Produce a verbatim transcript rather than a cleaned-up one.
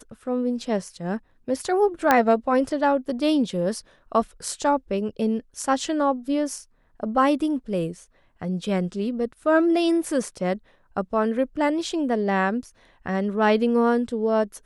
from Winchester, Mister Hoopdriver pointed out the dangers of stopping in such an obvious abiding place, and gently but firmly insisted upon replenishing the lamps and riding on towards